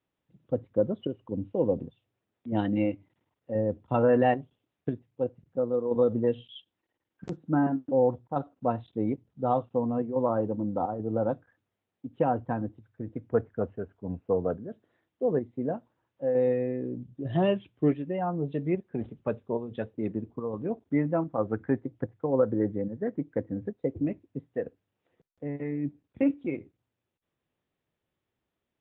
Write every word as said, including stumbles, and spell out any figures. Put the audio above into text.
patikada söz konusu olabilir. Yani e, paralel kritik patikalar olabilir. Kısmen ortak başlayıp daha sonra yol ayrımında ayrılarak iki alternatif kritik patika söz konusu olabilir. Dolayısıyla e, her projede yalnızca bir kritik patika olacak diye bir kural yok. Birden fazla kritik patika olabileceğine de dikkatinizi çekmek isterim. E, peki